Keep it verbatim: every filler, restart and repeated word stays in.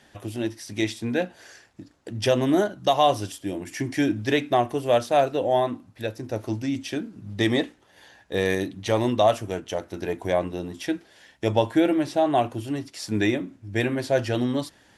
narkozun etkisi geçtiğinde canını daha az acıtıyormuş. Çünkü direkt narkoz verselerdi o an platin takıldığı için demir e, canın daha çok acıtacaktı direkt uyandığın için. Ya bakıyorum mesela narkozun etkisindeyim. Benim mesela canım nasıl